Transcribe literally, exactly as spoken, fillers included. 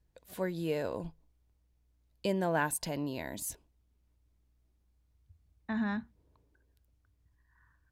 for you in the last ten years? Uh-huh.